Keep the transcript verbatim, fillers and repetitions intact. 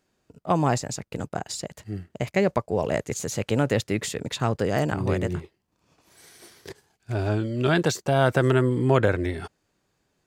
omaisensakin on päässeet. Hmm. Ehkä jopa kuolleet itse. Sekin on tietysti yksi syy, miksi hautoja enää niin, hoideta. Niin. No entäs tämä tämmöinen moderni